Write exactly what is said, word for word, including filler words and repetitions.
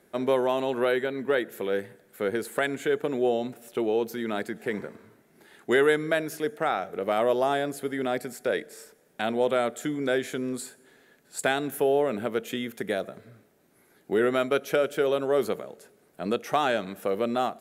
Remember Ronald Reagan gratefully for his friendship and warmth towards the United Kingdom. We're immensely proud of our alliance with the United States and what our two nations stand for and have achieved together. We remember Churchill and Roosevelt and the triumph over Nazis.